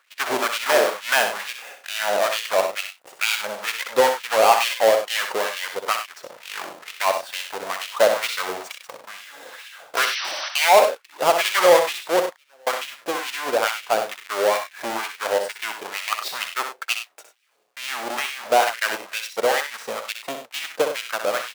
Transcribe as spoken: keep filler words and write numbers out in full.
stor men ja, såklart. Men då var jag Asch A I K på plats liksom. Att skulle man själv visa vis liksom. Och ja, jag hade nog svårt att intervjua det här tanken på hur det har sett ut med matchen upp att Norling verkar lite desperat med sina taktikbyten. Att det var